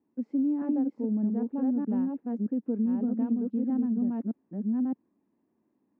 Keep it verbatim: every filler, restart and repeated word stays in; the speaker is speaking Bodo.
बिसोरनि आदारखौ मोनजाफ्लाङोब्ला खैफोदनि मोगा मोगि जानांगोन।